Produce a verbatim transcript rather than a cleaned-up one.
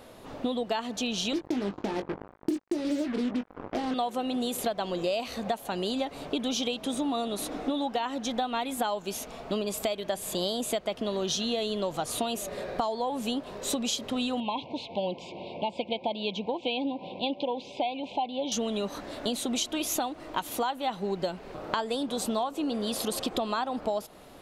no lugar de Gilson Machado. Cristiane Rodrigues é a nova ministra da Mulher, da Família e dos Direitos Humanos, no lugar de Damares Alves. No Ministério da Ciência, Tecnologia e Inovações, Paulo Alvim substituiu Marcos Pontes. Na Secretaria de Governo, entrou Célio Faria Júnior, em substituição a Flávia Arruda. Além dos nove ministros que tomaram posse